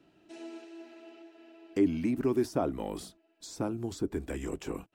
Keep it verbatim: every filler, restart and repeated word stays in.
El libro de Salmos, Salmo setenta y ocho.